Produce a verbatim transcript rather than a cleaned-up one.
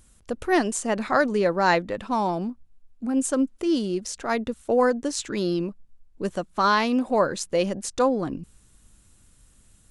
The prince had hardly arrived at home when some thieves tried to ford the stream with a fine horse they had stolen.